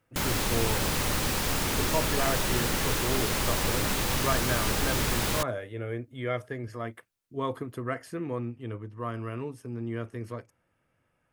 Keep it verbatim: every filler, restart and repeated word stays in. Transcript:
For the popularity of football in Scotland right now, it's never been higher. You know, you have things like Welcome to Wrexham on, you know, with Ryan Reynolds, and then you have things like